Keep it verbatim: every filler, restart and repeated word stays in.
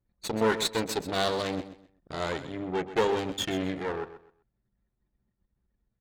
some more extensive modeling, uh, you would go into your